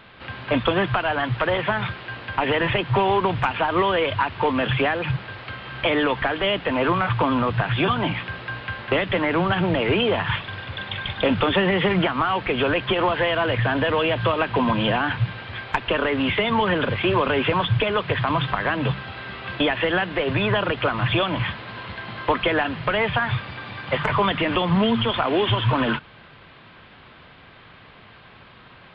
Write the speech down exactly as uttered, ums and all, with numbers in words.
Entonces, para la empresa, hacer ese cobro, pasarlo de a comercial, el local debe tener unas connotaciones, debe tener unas medidas. Entonces, es el llamado que yo le quiero hacer, Alexander, hoy a toda la comunidad, a que revisemos el recibo, revisemos qué es lo que estamos pagando y hacer las debidas reclamaciones, porque la empresa está cometiendo muchos abusos con el